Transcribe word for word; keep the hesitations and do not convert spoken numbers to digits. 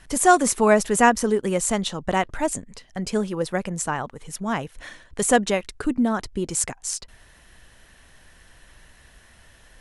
To sell this forest was absolutely essential, but at present, until he was reconciled with his wife, the subject could not be discussed.